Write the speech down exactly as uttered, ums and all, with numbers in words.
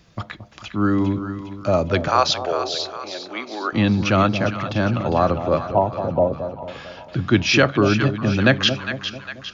through uh, the Gospels, and we were in John chapter ten, a lot of uh, talk about the Good Shepherd, and the next